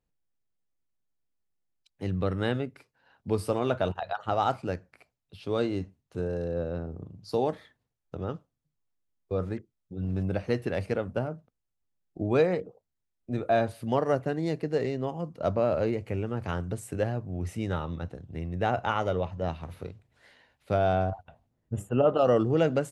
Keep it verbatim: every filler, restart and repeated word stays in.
البرنامج، بص انا اقول لك على حاجه، انا هبعت لك شويه آه، صور، تمام، اوريك من من رحلتي الاخيره في دهب، ونبقى في مره تانية كده ايه نقعد ابقى ايه اكلمك عن بس دهب وسينا عامه، لان ده قاعده لوحدها حرفيا. ف بس اللي اقدر اقوله لك بس